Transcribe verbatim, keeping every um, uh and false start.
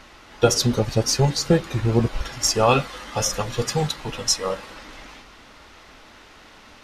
Das zum Gravitationsfeld gehörende Potential heißt Gravitationspotential.